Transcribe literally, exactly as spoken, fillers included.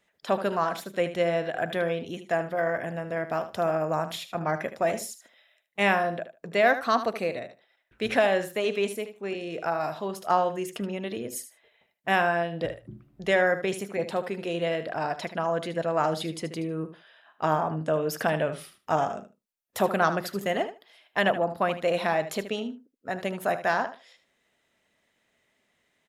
token launch that they did during E T H Denver, and then they're about to launch a marketplace. And they're complicated because they basically uh, host all of these communities, and they're basically a token-gated uh, technology that allows you to do um, those kind of uh, tokenomics within it. And at one point they had tipping and things like that.